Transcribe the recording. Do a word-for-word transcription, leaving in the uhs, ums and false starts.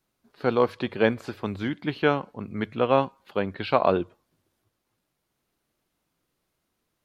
verläuft die Grenze von Südlicher und Mittlerer Fränkischer Alb.